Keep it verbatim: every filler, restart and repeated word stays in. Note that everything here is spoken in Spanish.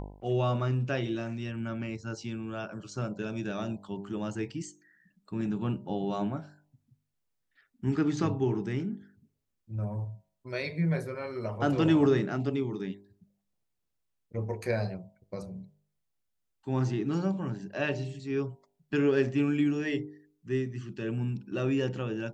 Obama en Tailandia en una mesa así en una- un restaurante de la mitad de Bangkok, lo más X, comiendo con Obama. ¿Nunca he visto a Sí. Bourdain? No. Maybe me suena la foto de Anthony Obama. Bourdain, Anthony Bourdain. ¿Pero por qué daño? ¿Qué pasó? ¿Cómo así? No, no lo conoces. Ah, él se suicidó. Pero él tiene un libro de, de disfrutar el mundo, la vida a través de la